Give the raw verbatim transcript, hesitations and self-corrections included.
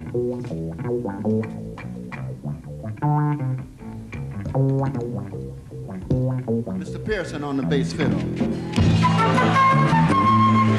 Mister Pearson on the bass fiddle.